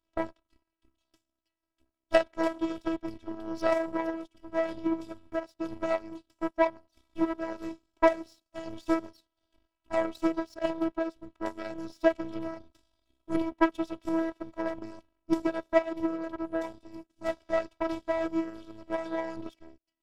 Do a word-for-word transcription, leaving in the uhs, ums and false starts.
When you purchase a career from Columbia, you get a five-year limited warranty, like by twenty-five years in the drywall industry.